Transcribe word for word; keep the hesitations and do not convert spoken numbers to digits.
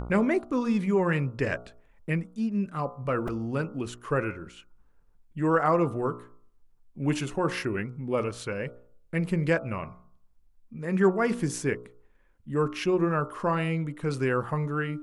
Now make believe you are in debt and eaten out by relentless creditors. You are out of work, which is horseshoeing, let us say, and can get none. And your wife is sick. Your children are crying because they are hungry,